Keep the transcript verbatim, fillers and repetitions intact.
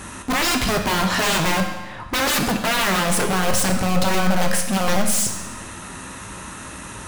Many people, however, will not be analyzed at why something during the next few months.